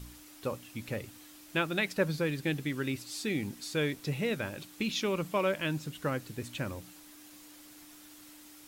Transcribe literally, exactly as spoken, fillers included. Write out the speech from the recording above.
dot U K. Now, the next episode is going to be released soon, so to hear that, be sure to follow and subscribe to this channel.